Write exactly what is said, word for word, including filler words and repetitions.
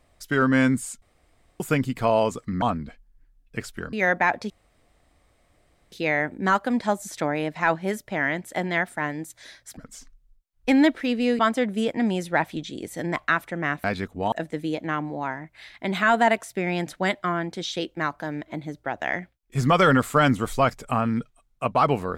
experiments, a thing he calls Mond experiment. You're about to hear Malcolm tells the story of how his parents and their friends in the preview sponsored Vietnamese refugees in the aftermath Magic Wall. of the Vietnam War, and how that experience went on to shape Malcolm and his brother. His mother and her friends reflect on a Bible verse